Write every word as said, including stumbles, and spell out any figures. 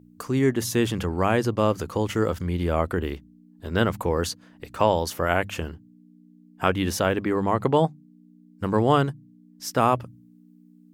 clear decision to rise above the culture of mediocrity. And then, of course, it calls for action. How do you decide to be remarkable? Number one, stop